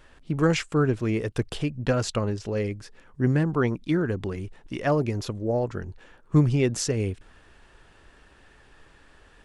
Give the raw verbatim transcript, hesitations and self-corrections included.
He brushed furtively at the caked dust on his legs, remembering irritably the elegance of Waldron, whom he had saved.